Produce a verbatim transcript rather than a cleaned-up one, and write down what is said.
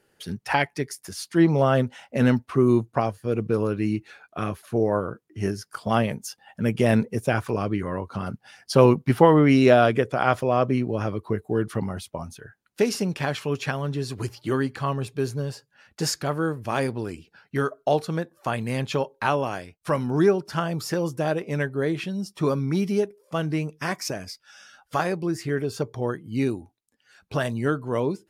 and tactics to streamline and improve profitability uh, for his clients. And again, it's Afolabi Oralcon. So before we uh, get to Afolabi, we'll have a quick word from our sponsor. Facing cash flow challenges with your e-commerce business? Discover Viably, your ultimate financial ally. From real-time sales data integrations to immediate funding access, Viably is here to support you. Plan your growth